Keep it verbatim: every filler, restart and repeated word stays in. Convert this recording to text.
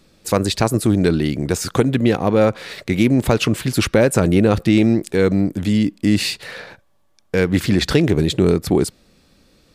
zwanzig Tassen zu hinterlegen. Das könnte mir aber gegebenenfalls schon viel zu spät sein, je nachdem, ähm, wie ich, äh, wie viel ich trinke. Wenn ich nur zwei